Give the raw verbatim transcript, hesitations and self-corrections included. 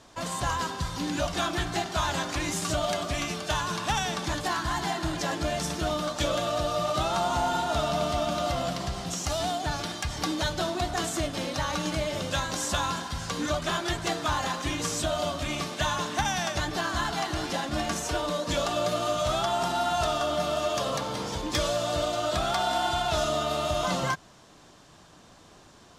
Locamente para Cristo grita, hey. Canta aleluya nuestro Dios. Salta, dando vueltas en el aire, danza, locamente para Cristo grita, hey. Canta aleluya nuestro Dios. Dios.